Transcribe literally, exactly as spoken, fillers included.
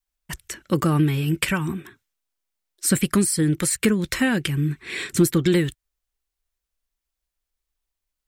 och gav mig en kram. Så fick hon syn på skrothögen som stod lut